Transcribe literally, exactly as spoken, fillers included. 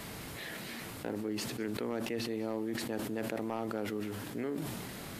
Arba į stiprintuvą tiesiai jau vyks net ne per magą, žodžiu. Nu,